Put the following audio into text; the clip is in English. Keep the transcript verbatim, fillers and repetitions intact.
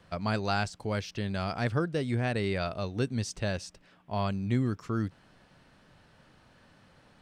Uh, my last question, uh, I've heard that you had a, a litmus test on new recruits.